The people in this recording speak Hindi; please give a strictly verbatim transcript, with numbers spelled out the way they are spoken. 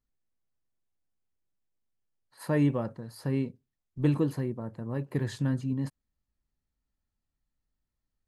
सही बात है, सही। बिल्कुल सही बात है भाई, कृष्णा जी ने